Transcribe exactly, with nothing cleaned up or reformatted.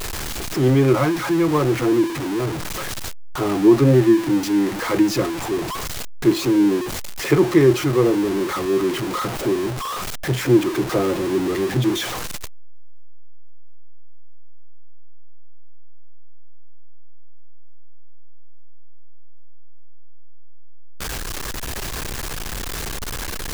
이민을 하, 하려고 하는 사람이 있다면 아, 모든 일이든지 가리지 않고 대신 새롭게 출발한다는 각오를 좀 갖고 해주면 좋겠다라는 말을 해주고 싶어요.